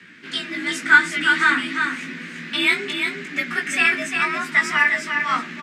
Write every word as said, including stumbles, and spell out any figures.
in the viscosity high, and, and the quicksand is almost as hard as a wall.